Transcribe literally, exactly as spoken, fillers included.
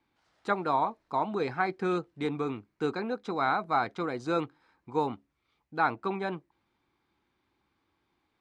Trong đó có mười hai thư điền mừng từ các nước châu Á và châu Đại Dương gồm Đảng Công nhân,